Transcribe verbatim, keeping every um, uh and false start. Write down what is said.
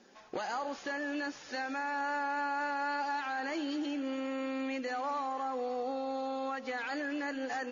وَأَرْسَلْنَا السَّمَاءَ عَلَيْهِم مِّدْرَارًا وَجَعَلْنَا الْأَنْهَارَ